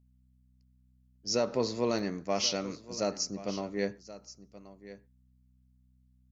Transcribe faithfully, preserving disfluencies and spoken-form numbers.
"Za pozwoleniem waszem, zacni panowie."